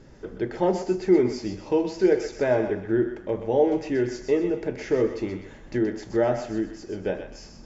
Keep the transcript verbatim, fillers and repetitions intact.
The constituency hopes to expand the group of volunteers in the patrol team through its grassroots events.